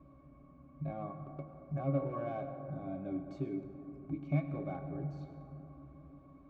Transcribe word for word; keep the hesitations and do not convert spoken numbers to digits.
Now, now that we're at uh, node two, we can't go backwards.